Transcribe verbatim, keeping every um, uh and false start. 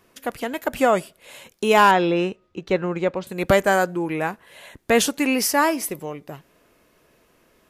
κάποια ναι, κάποια όχι. Η άλλη, η καινούργια, πώς την είπα, η ταραντούλα, πες ότι λυσάει στη βόλτα.